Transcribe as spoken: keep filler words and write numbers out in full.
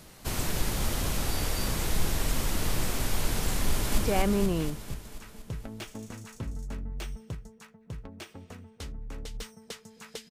Gemini.